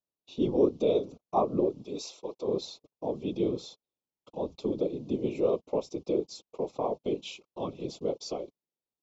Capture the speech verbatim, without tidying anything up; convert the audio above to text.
he would then upload these photos or videos onto the individual prostitute's profile page on his website.